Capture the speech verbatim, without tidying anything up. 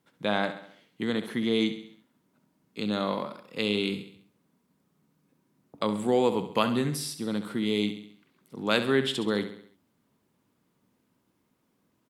that you're going to create, you know, a a role of abundance. You're going to create leverage to where